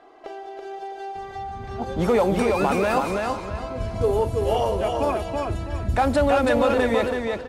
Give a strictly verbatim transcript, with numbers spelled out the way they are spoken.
이거 연기 맞나요? 맞나요? 깜짝 놀란 멤버들을 위해